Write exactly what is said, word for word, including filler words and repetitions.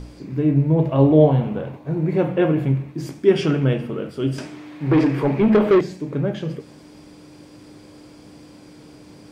they're not alone in that. And we have everything especially made for that. So it's basic from interface to connections to